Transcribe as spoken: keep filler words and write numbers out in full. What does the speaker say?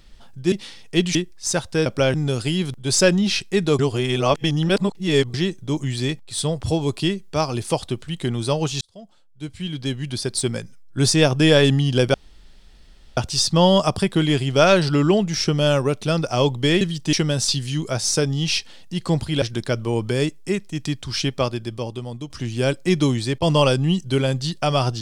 d'éduquer certaines plaines rives de Saniche et d'Ogoré, là, et ni maintenant il y a des d'eau usée qui sont provoqués par les fortes pluies que nous enregistrons depuis le début de cette semaine. Le C R D a émis l'avertissement après que les rivages le long du chemin Rutland à Hog Bay, évité le chemin Seaview à Saniche, y compris l'âge de Cadborough Bay, aient été touchés par des débordements d'eau pluviale et d'eau usée pendant la nuit de lundi à mardi.